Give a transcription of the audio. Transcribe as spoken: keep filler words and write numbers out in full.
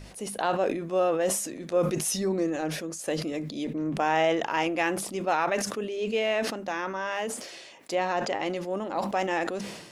sich aber über, weißt du, über Beziehungen in Anführungszeichen ergeben, weil ein ganz lieber Arbeitskollege von damals, der hatte eine Wohnung auch bei einer größeren